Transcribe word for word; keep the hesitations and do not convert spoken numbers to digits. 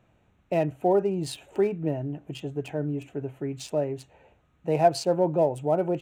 And for these freedmen, which is the term used for the freed slaves, they have several goals, one of which